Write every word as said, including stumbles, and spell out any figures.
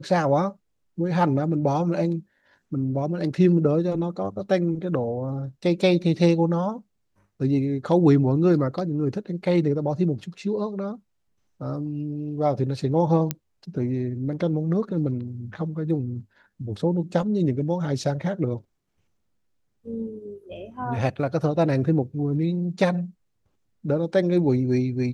sao á, với hành á mình bỏ mình ăn, mình bỏ mình ăn thêm đỡ cho nó có có tăng cái độ cay cay the the của nó. Tại vì khẩu vị mỗi người mà, có những người thích ăn cay thì người ta bỏ thêm một chút xíu ớt đó ờ, vào thì nó sẽ ngon hơn. Chứ tại vì mang canh món nước nên mình không có dùng một số nước chấm như những cái món hải sản khác được. Ừ, vậy thôi. Hoặc là có thể ta nàng thêm một miếng chanh để nó tăng cái vị vị vị